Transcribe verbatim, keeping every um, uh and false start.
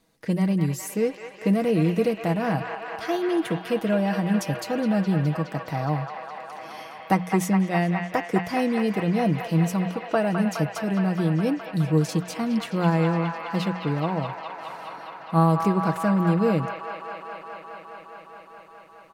그날의 뉴스, 그날의 일들에 따라 타이밍 좋게 들어야 하는 제철 음악이 있는 것 같아요. 딱 그 순간, 딱 그 타이밍에 들으면 감성 폭발하는 제철 음악이 있는 이곳이 참 좋아요 하셨고요. 어, 그리고 박상우님은